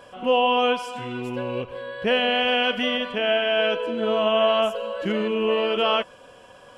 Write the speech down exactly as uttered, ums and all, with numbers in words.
Morstu pevitet natura